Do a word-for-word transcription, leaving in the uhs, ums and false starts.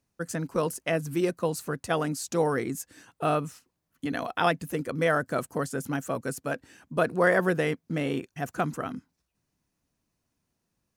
Fabrics and quilts as vehicles for telling stories of, you know, I like to think America, of course, that's my focus, but but wherever they may have come from.